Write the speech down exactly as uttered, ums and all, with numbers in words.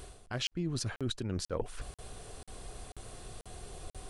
Ashby was a host in himself.